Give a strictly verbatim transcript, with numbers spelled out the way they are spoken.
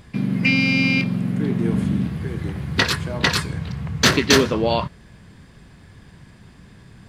Perdeu, filho. Perdeu. Tchau pra você. O que do with the walk?